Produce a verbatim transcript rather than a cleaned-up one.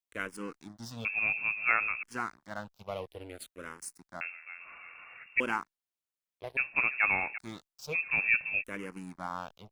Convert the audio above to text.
In caso il disegno già garantiva l'autonomia scolastica. Ora, la che se Italia Viva e